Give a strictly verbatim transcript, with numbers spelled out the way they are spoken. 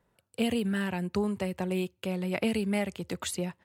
eri määrän tunteita liikkeelle ja eri merkityksiä,